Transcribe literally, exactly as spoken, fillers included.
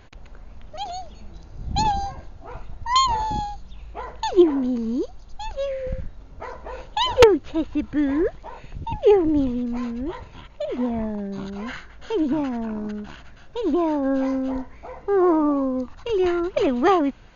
Hello, Millie. Hello. Hello, Chessaboo. Hello, Millie Moo. Hello. Hello. Hello. Oh, hello. Hello, Rose.